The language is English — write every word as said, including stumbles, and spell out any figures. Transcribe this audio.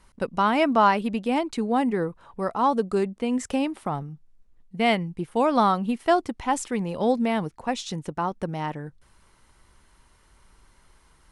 But by and by he began to wonder where all the good things came from. Then, before long, he fell to pestering the old man with questions about the matter.